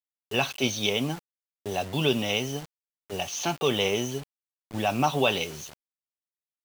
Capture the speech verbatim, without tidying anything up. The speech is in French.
l'artésienne, la boulonnaise, la saint-paulaise ou la maroillaise.